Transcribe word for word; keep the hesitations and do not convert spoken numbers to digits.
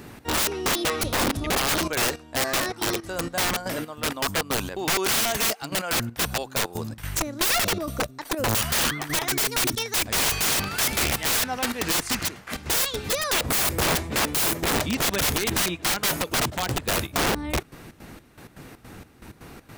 അടുത്തത് എന്താണ് എന്നുള്ള നോട്ടൊന്നുമില്ല, ഒരാകെ അങ്ങനെ ഒരു പോക്കാ പോകുന്നത്. ഞാനതങ്ങ് രസിച്ചു. ഇതുവരെ കാണാത്ത ഒരു പാട്ടുകാരി.